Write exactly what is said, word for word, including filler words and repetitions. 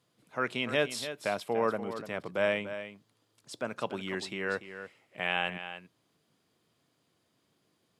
Hurricane, Hurricane hits. hits. Fast forward, Fast forward I moved to Tampa, Tampa Bay. Bay. Spent a couple, Spent a couple years, years here, here, and